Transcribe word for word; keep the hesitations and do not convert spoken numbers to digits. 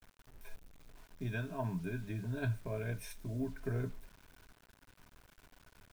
I den andre dynnet var det et stort kløp.